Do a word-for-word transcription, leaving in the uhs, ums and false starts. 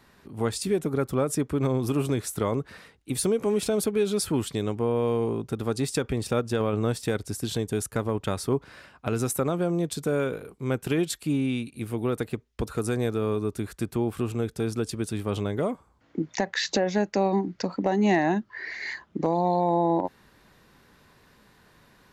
Właściwie to gratulacje płyną z różnych stron i w sumie pomyślałem sobie, że słusznie, no bo te dwadzieścia pięć lat działalności artystycznej to jest kawał czasu, ale zastanawia mnie, czy te metryczki i w ogóle takie podchodzenie do, do tych tytułów różnych to jest dla ciebie coś ważnego? Tak szczerze to, to chyba nie, bo